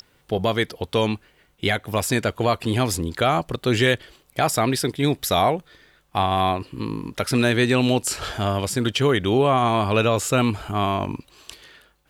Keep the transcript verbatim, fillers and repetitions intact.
pobavit o tom, jak vlastně taková kniha vzniká, protože já sám, když jsem knihu psal, a tak jsem nevěděl moc vlastně do čeho jdu a hledal jsem